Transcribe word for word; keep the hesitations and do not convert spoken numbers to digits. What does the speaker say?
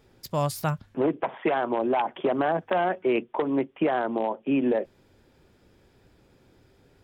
Risposta. Noi passiamo la chiamata e connettiamo il